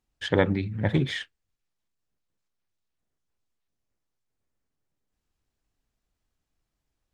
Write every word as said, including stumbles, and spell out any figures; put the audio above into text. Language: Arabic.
الشباب دي مفيش.